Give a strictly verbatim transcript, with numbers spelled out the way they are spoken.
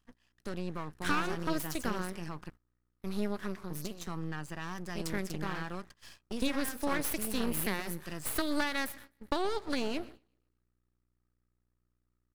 ktorý bol pomazaný za sírskeho kráľa. And he will come close to you. They turn to God. Hebrews four sixteen says, so let us boldly